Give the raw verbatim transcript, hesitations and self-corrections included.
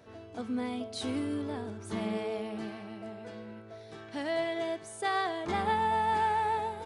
of my true love's hair. Her lips are love.